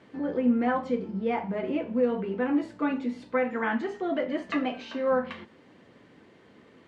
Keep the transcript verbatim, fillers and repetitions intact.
completely melted yet, but it will be. But I'm just going to spread it around just a little bit just to make sure.